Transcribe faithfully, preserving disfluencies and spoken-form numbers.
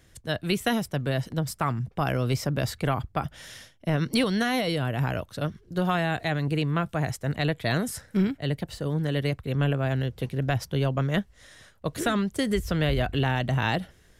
Vissa hästar börjar, de stampar och vissa börjar skrapa. Um, jo, när jag gör det här också, då har jag även grimma på hästen, eller träns, mm. eller kapson, eller repgrimma, eller vad jag nu tycker är bäst att jobba med. Och mm. samtidigt som jag gör, lär det här,